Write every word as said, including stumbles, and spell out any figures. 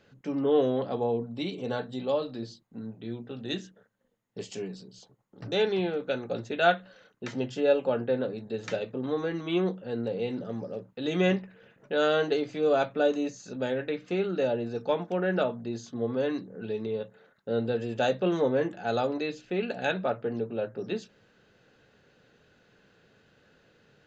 to know about the energy loss this due to this hysteresis. Then you can consider this material contain with this dipole moment mu and the n number of element, and if you apply this magnetic field, there is a component of this moment linear, and that is dipole moment along this field and perpendicular to this